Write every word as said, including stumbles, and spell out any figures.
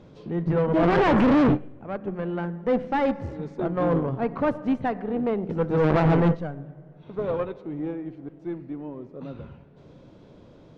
They don't agree. They fight. I cause disagreement. So I wanted to hear if the same demon was another.